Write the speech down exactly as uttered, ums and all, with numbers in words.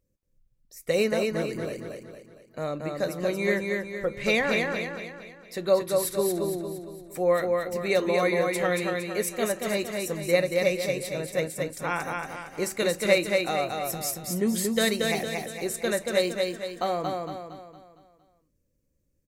staying up really late. Um, because um, because when you're, when you're preparing, preparing to go to, to, go school, to school for, for to be a lawyer, attorney, attorney, it's going to take, take some dedication. It's going to take some time. It's going to take, take uh, uh, some, some new study habits. It's going to take um, um